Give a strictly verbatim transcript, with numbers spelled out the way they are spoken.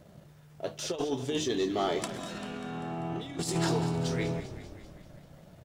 a troubled vision in my musical dream.